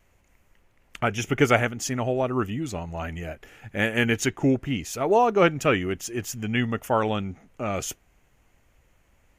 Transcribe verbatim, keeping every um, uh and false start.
Uh, just because I haven't seen a whole lot of reviews online yet, and, and it's a cool piece. Uh, well, I'll go ahead and tell you, it's it's the new McFarlane uh,